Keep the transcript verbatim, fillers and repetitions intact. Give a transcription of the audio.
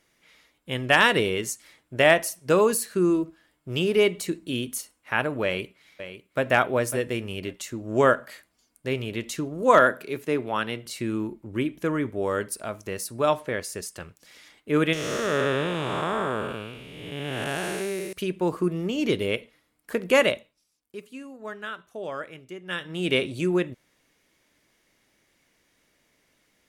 And that is that those who needed to eat had to wait, but that was that they needed to work. They needed to work if they wanted to reap the rewards of this welfare system. It would people who needed it could get it. If you were not poor and did not need it, you would